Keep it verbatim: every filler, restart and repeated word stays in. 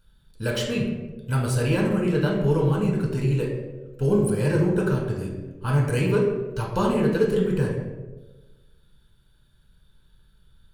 லக்ஷ்மி, நம்ம சரியான வழியில தான் போறோமான்னு எனக்கு தெரியல. போன் வேற ரூட்ட காட்டுது, ஆனா டிரைவர் தப்பான இடத்துல திரும்பிட்டாரு.